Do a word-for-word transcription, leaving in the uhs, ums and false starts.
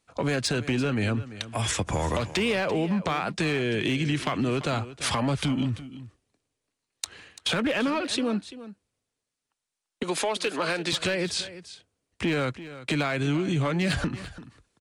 og vil have taget billeder med ham. Åh, oh, for pokker. Og det er åbenbart øh, ikke ligefrem noget, der fremmer dyden. Så han bliver anholdt, Simon. Jeg kunne forestille mig, at han diskret bliver gelejtet ud i håndjern.